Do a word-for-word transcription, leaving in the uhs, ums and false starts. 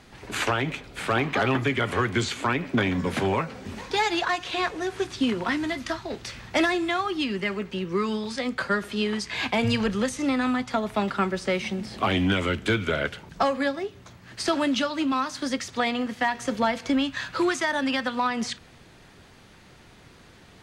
Frank? Frank? I don't think I've heard this Frank name before. Daddy, I can't live with you. I'm an adult. And I know you. There would be rules and curfews, and you would listen in on my telephone conversations. I never did that. Oh, really? So when Jolie Moss was explaining the facts of life to me, who was that on the other line?